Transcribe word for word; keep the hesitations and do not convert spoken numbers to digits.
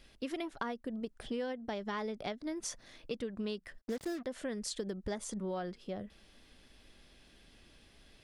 Even if I could be cleared by valid evidence, it would make little difference to the blessed world here.